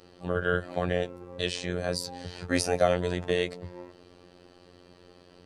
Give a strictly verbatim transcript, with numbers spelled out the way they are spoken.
murder hornet issue has recently gotten really big.